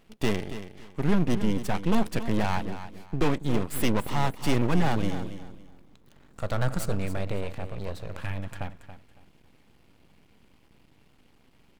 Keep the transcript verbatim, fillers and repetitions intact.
เดทเรื่องดีๆจากโลกจักรยานโดยเอี่ยวศิวภาคเจียนวนาลีขอต้อนรับเข้าสู่ New by Day ครับผมเอี่ยวศิวภาคนะครับ